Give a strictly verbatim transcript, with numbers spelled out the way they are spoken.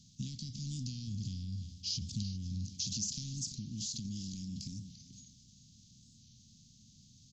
Jaka pani dobra, szepnąłem, przyciskając ku ustom jej rękę.